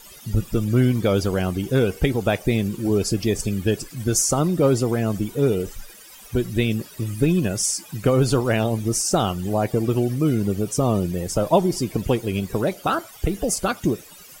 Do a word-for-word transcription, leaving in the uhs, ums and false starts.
that the moon goes around the Earth. People back then were suggesting that the sun goes around the Earth, but then Venus goes around the sun like a little moon of its own there. So obviously completely incorrect, but people stuck to it.